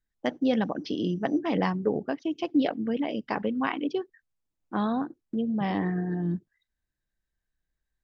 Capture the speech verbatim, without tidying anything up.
Tất nhiên là bọn chị vẫn phải làm đủ các trách trách nhiệm với lại cả bên ngoại nữa chứ. Đó, nhưng mà